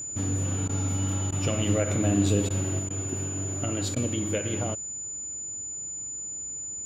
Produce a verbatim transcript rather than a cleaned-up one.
Johnny recommends it, and it's going to be very hard.